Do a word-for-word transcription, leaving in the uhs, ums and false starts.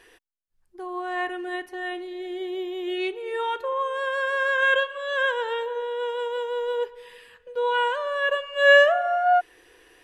Duérmete, niño, duerme, duerme.